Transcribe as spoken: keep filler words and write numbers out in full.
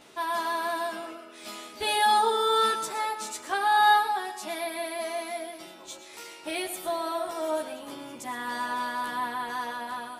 The old thatched cottage is falling down.